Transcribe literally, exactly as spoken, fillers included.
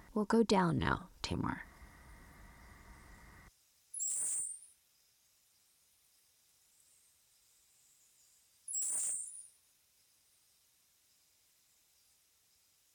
We'll go down now, Tamar.